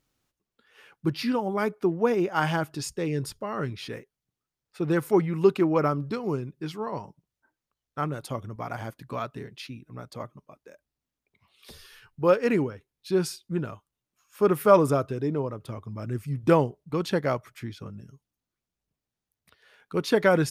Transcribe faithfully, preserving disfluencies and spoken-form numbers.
But you don't like the way I have to stay in sparring shape. So therefore, you look at what I'm doing is wrong. I'm not talking about I have to go out there and cheat. I'm not talking about that. But anyway, just, you know, for the fellas out there, they know what I'm talking about. And if you don't, go check out Patrice O'Neal. Go check out his